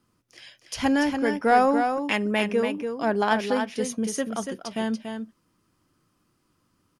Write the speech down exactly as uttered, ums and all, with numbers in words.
Tanner, Gregor, and Megil are largely dismissive of the term